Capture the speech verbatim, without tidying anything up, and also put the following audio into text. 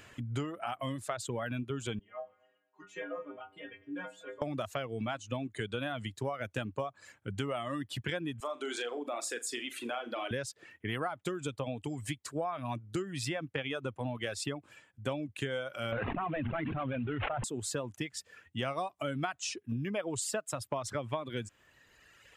deux à un face aux Islanders de New York. Kucherov a marqué avec neuf secondes à faire au match, donc donner en victoire à Tampa deux à un, qui prennent les devants deux zéro dans cette série finale dans l'Est. Et les Raptors de Toronto, victoire en deuxième période de prolongation, donc euh, cent vingt-cinq à cent vingt-deux face aux Celtics. Il y aura un match numéro sept, ça se passera vendredi.